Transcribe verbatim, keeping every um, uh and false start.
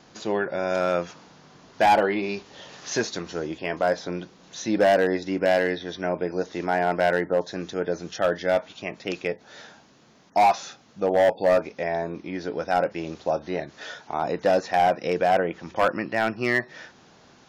sort of battery system to it. You can't buy some C batteries, D batteries. There's no big lithium-ion battery built into it. It doesn't charge up. You can't take it off the wall plug and use it without it being plugged in. Uh, it does have a battery compartment down here.